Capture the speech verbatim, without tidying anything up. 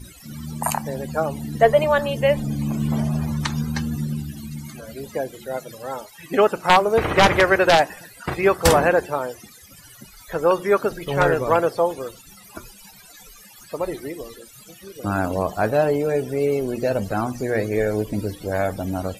There they come. Does anyone need this? No, these guys are driving around. You know what the problem is? You got to get rid of that vehicle ahead of time. Because those vehicles be Don't trying to run it. us over. Somebody's reloading. reloading. Alright, well, I got a U A V. We got a bounty right here. We can just grab. I'm not